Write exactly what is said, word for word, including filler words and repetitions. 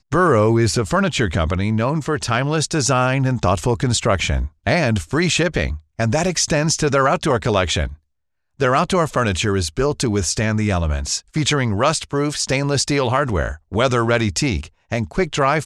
Burrow is a furniture company known for timeless design and thoughtful construction, and free shipping, and that extends to their outdoor collection. Their outdoor furniture is built to withstand the elements, featuring rust-proof stainless steel hardware, weather-ready teak, and quick-dry